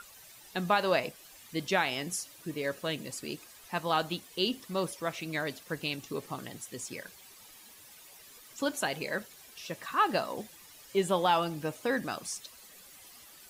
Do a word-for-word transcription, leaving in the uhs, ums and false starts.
And by the way, the Giants, who they are playing this week, have allowed the eighth most rushing yards per game to opponents this year. Flip side here, Chicago is allowing the third most.